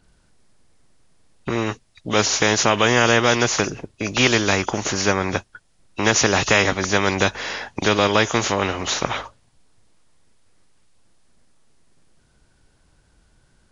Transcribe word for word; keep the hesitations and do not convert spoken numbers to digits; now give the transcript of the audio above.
مم. بس يعني صعبانين عليا بقى الناس ال- الجيل اللي هيكون في الزمن ده، الناس اللي هتعيش في الزمن ده، دول الله يكون في عونهم الصراحة.